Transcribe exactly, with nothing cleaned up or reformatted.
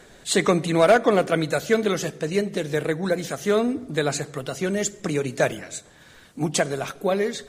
Se continuará con la tramitación de los expedientes de regularización de las explotaciones prioritarias, muchas de las cuales